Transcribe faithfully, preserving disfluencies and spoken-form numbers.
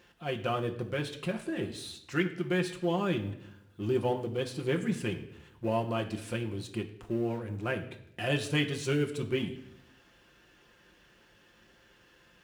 I dine at the best cafes, drink the best wine, live on the best of everything, while my defamers get poor and lank, as they deserve to be.